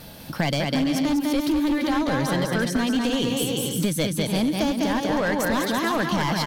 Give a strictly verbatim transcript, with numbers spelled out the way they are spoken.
credit when you spend fifteen hundred dollars in the first ninety days. Visit PenFed dot org slash PowerCash